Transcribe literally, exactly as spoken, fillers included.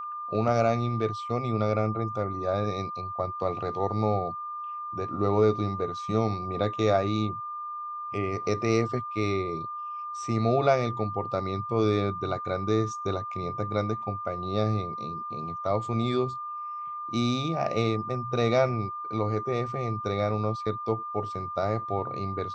una gran inversión y una gran rentabilidad en, en cuanto al retorno de- luego de tu inversión. Mira que hay eh, E T Fs que simulan el comportamiento de, de las grandes, de las quinientas grandes compañías en, en- en Estados Unidos y eh, entregan, los E T Fs entregan unos ciertos porcentajes por inversión